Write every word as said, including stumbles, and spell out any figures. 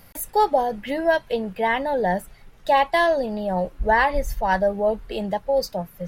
Escobar grew up in Granollers, Catalonia, where his father worked in the post office.